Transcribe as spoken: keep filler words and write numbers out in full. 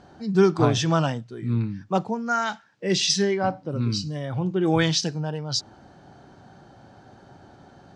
努力を惜しまないという、はい、うん、まあ、こんな姿勢があったらですね、うん、本当に応援したくなります。